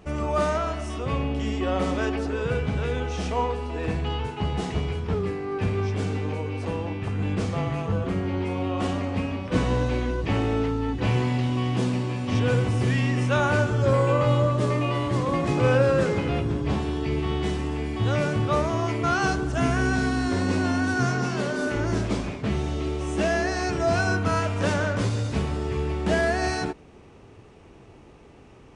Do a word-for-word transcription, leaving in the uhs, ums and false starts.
L'oiseau qui arrête de chanter, je n'entends plus ma voix. Je suis à l'aube d'un grand matin. C'est le matin des...